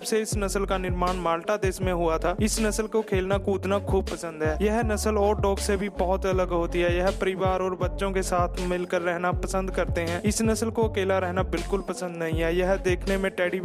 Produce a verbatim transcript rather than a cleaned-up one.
से इस नस्ल का निर्माण माल्टा देश में हुआ था। इस नस्ल को खेलना कूदना खूब पसंद है। यह नस्ल और डॉग से भी बहुत अलग होती है। यह परिवार और बच्चों के साथ मिलकर रहना पसंद करते हैं। इस नस्ल को अकेला रहना बिल्कुल पसंद नहीं है। यह देखने में टेडी